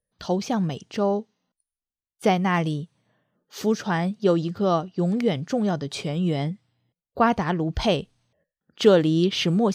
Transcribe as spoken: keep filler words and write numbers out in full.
投向美洲。在那里，福船有一个永远重要的泉源——瓜达卢佩，这里使墨